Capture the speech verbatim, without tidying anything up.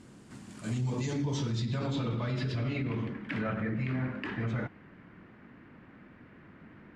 Al mismo tiempo, solicitamos a los países amigos de la Argentina que nos